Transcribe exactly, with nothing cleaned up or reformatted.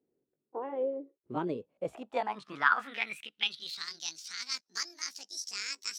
Hi. Wanni, es gibt ja Menschen, die laufen gern, es gibt Menschen, die fahren gern Fahrrad. Wann war für dich klar, dass